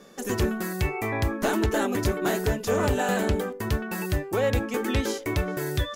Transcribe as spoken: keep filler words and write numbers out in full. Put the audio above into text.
Tamu tamu to my controller. Where the Kiblish?